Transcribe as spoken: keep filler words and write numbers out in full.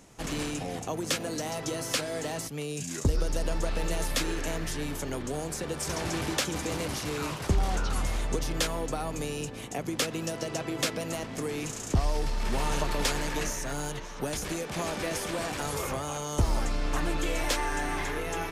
Always in the lab, yes sir, that's me. Yeah. Label that I'm reppin', that's B M G. From the womb to the tomb, we be keeping it G. What you know about me? Everybody know that I be reppin' that three oh one. Fuck around and get sun. Westview Park, that's where I'm from. I'ma get high.